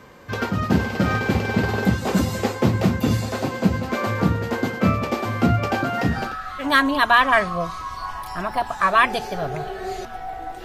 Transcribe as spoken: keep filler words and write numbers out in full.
আমি আবার আসবো, আমাকে আবার দেখতে পাবো।